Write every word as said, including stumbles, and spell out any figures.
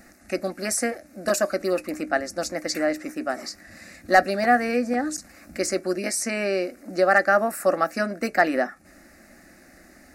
que cumpliese dos objetivos principales, dos necesidades principales. La primera de ellas, que se pudiese llevar a cabo formación de calidad.